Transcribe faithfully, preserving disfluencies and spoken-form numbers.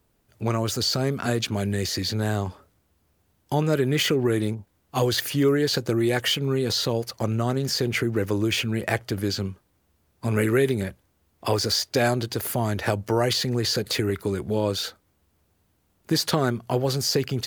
when I was the same age my niece is now. On that initial reading, I was furious at the reactionary assault on nineteenth century revolutionary activism. On rereading it, I was astounded to find how bracingly satirical it was. This time, I wasn't seeking